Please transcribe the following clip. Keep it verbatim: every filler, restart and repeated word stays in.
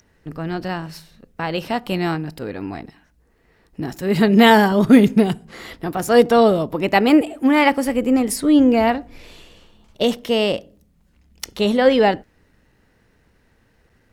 con otras parejas que no, no estuvieron buenas. No estuvieron nada buenas. Nos pasó de todo. Porque también una de las cosas que tiene el swinger es que, que es lo divertido.